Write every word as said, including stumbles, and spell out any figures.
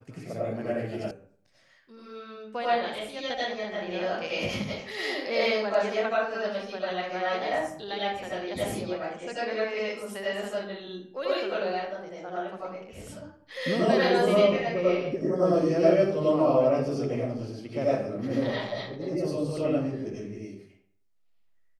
para comer en la ciudad. Mm, Bueno, es que yo tenía entendido que en cualquier parte de México en la que vayas, la quesadilla sí lleva queso. Creo que ustedes son el único lugar donde no le ponen queso. No, no, Pero no, sí, no, creo que... bueno, ya veo tu tono ahora, entonces déjanos explicar. Realmente los son solamente del D F.